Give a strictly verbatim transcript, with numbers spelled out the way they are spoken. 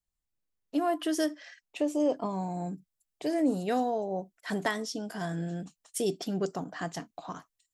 因为就是就是嗯，就是你又很担心，可能自己听不懂他讲话，